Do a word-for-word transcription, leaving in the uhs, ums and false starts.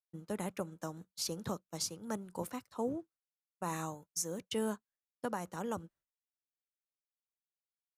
tôi đã trùng tụng xiển thuật và xiển minh của Phát Thú. Vào giữa trưa, tôi bày tỏ lòng